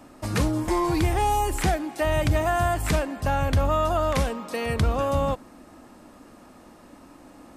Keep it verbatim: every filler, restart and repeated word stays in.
నువ్వు yes అంటే yes అంటానో అంటే నో